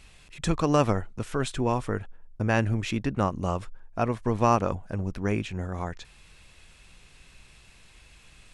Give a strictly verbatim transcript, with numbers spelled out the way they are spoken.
She took a lover, the first who offered, a man whom she did not love, out of bravado and with rage in her heart.